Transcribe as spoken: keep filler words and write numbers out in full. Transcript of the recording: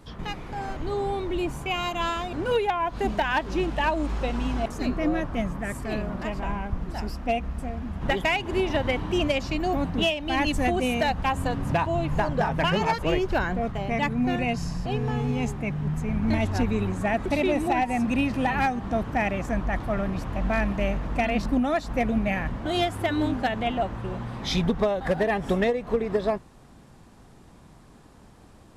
Dacă nu umbli seara, nu ia atâta argint aud pe mine. Suntem atenți dacă Sim, ceva așa, suspect. Da. Dacă ai grijă de tine și nu iei mini-fustă de... ca să-ți da, pui da, fundul da, afară, tot pe Mureș mai... este puțin mai civilizat. Trebuie să mulți. avem grijă la auto care sunt acolo niște bande care își cunoaște lumea. Nu este muncă deloc. Și după căderea întunericului deja